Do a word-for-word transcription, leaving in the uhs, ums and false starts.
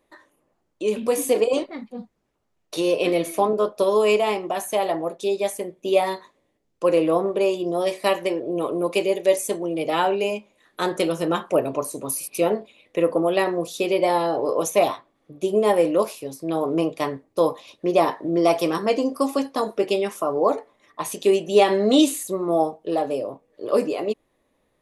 Y después se ve que en el fondo todo era en base al amor que ella sentía por el hombre y no dejar de, no, no querer verse vulnerable ante los demás, bueno, por su posición, pero como la mujer era, o, o sea, digna de elogios, no, me encantó. Mira, la que más me tincó fue esta Un Pequeño Favor, así que hoy día mismo la veo, hoy día mismo.